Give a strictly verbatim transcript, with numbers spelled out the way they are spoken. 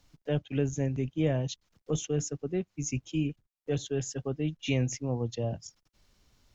در طول زندگی‌اش با سوء استفاده فیزیکی یا سوء استفاده جنسی مواجه است.